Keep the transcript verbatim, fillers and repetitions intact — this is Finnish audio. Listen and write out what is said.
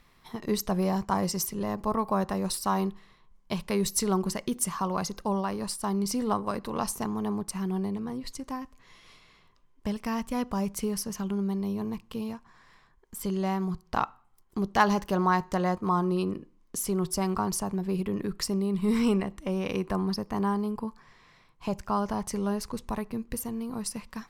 ystäviä tai siis silleen porukoita jossain, ehkä just silloin, kun sä itse haluaisit olla jossain, niin silloin voi tulla semmoinen, mutta sehän on enemmän just sitä, että pelkää, että jäi paitsi, jos olisi halunnut mennä jonnekin ja silleen, mutta, mutta tällä hetkellä mä ajattelen, että mä oon niin sinut sen kanssa, että mä viihdyn yksin niin hyvin, että ei, ei tommoset enää niinku hetkalta, että silloin joskus parikymppisen, niin olisi ehkä